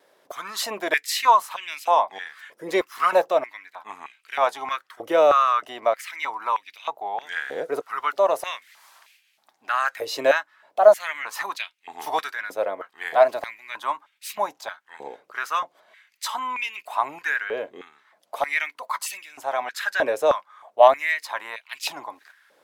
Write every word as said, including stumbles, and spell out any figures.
권신들에 치여 살면서 네. 굉장히 불안했다는 겁니다. 음. 그래가지고 막 독약이 막 상에 올라오기도 하고 네. 그래서 벌벌 떨어서 나 대신에 다른 사람을 세우자. 음. 죽어도 되는 사람을 네. 나는 저 당분간 좀 숨어있자. 음. 그래서 천민 광대를 음. 광해랑 똑같이 생긴 사람을 찾아내서 왕의 자리에 앉히는 겁니다.